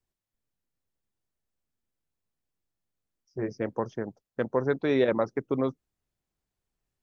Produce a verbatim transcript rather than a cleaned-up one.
Sí, cien por ciento, cien por ciento y además que tú no,